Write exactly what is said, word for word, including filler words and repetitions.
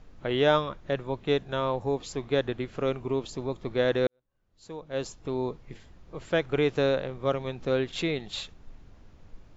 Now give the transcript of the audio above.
A young advocate now hopes to get the different groups to work together so as to eff- affect greater environmental change.